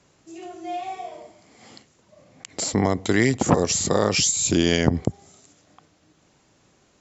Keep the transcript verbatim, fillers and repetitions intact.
смотреть форсаж семь